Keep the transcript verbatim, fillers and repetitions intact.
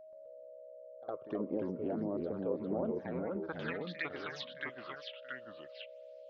Ab dem ersten Januar zweitausendneunzehn